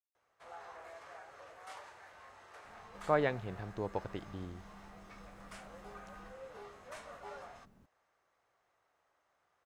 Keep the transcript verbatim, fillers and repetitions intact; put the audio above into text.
ก็ยังเห็นทำตัวปกติดี